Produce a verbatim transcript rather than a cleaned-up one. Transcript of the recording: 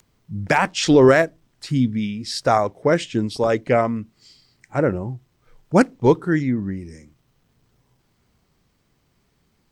Bachelorette T V style questions like, um, I don't know, what book are you reading?